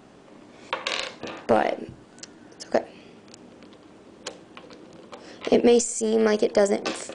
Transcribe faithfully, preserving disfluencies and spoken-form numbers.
but it's okay. It may seem like it doesn't